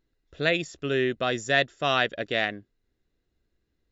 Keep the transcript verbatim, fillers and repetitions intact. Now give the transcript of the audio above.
Place Blue by Z five again.